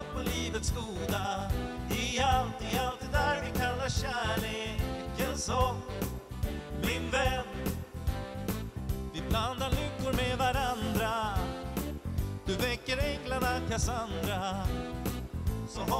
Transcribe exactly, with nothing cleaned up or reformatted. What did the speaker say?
på livets goda, i allt, i allt det där vi kallar kärleken. Så min vän, vi blandar lyckor med varandra. Du väcker änglarna Cassandra. Så